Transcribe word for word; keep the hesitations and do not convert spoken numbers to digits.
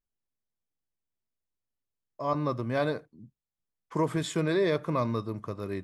Anladım. Yani profesyonele yakın anladığım kadarıyla.